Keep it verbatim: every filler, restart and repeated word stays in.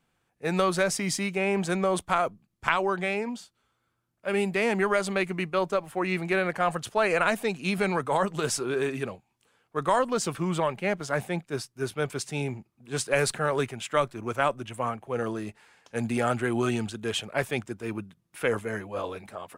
in those S E C games, in those pow- power games, I mean, damn, your resume could be built up before you even get into conference play. And I think even regardless, uh, you know, regardless of who's on campus, I think this this Memphis team, just as currently constructed, without the Javon Quinterly and DeAndre Williams addition, I think that they would fare very well in conference.